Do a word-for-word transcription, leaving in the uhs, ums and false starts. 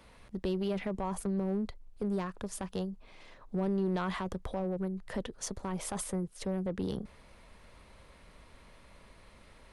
The baby at her bosom moaned in the act of sucking. One knew not how the poor woman could supply sustenance to another being.